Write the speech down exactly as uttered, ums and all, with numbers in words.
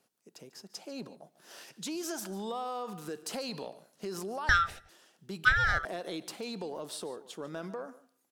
It takes a table. Jesus loved the table. His life began at a table of sorts, remember?